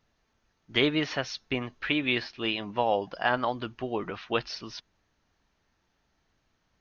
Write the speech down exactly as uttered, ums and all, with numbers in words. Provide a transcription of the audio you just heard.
Davis has been previously involved and on the board of Wetzel's